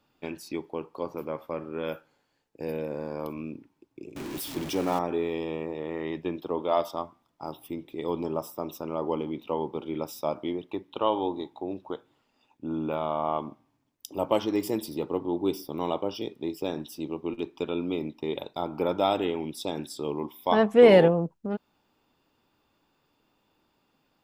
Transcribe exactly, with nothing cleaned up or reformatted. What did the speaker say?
pensi o qualcosa da far ehm, sprigionare dentro casa affinché, o nella stanza nella quale mi trovo per rilassarmi, perché trovo che comunque la, la pace dei sensi sia proprio questo, no? La pace dei sensi, proprio letteralmente, aggradare un senso, È l'olfatto. vero,